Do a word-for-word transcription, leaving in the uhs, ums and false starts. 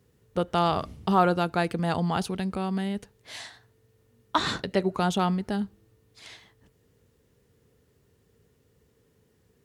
tota, haudataan kaiken meidän omaisuuden kaa meidät. Ah. Ettei kukaan saa mitään.